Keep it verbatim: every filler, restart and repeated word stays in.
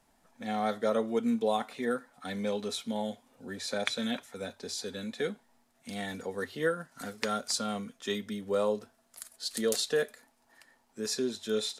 Now I've got a wooden block here. I milled a small recess in it for that to sit into. And over here I've got some J B Weld steel stick. This is just